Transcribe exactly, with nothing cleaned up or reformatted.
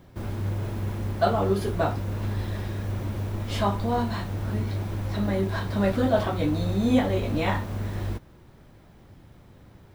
แล้วเรารู้สึกแบบช็อกว่าแบบเฮ้ยทำไมทำไมเพื่อนเราทำอย่างนี้อะไรอย่างเงี้ย